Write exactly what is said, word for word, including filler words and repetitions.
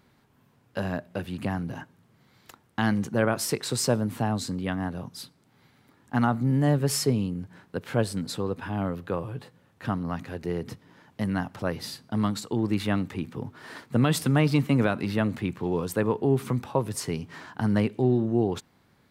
uh, of Uganda. And there are about six or seven thousand young adults. And I've never seen the presence or the power of God come like I did in that place amongst all these young people. The most amazing thing about these young people was they were all from poverty and they all wore